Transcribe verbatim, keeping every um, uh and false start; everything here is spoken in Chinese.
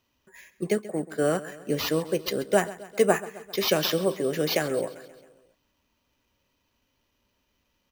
你的骨骼有时候会折断，对吧？就小时候，比如说像我。